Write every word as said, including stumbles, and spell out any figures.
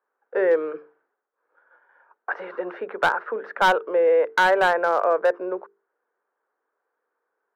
Øhm, og det, den fik jo bare fuld skrald med eyeliner og hvad den nu